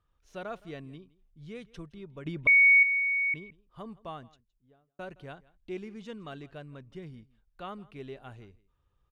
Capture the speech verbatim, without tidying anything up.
सराफ यांनी ये छोटी बडी बात आणि हम पांच सारख्या टेलिव्हिजन मालिकांमध्येही काम केले आहे.